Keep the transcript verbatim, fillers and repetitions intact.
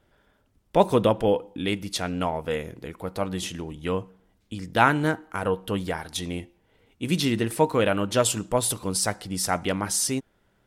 Poco dopo le diciannove del quattordici luglio, il Dan ha rotto gli argini. I vigili del fuoco erano già sul posto con sacchi di sabbia, ma, sen-